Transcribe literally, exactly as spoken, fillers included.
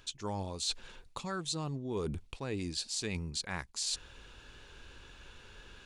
draws, carves on wood, plays, sings, acts.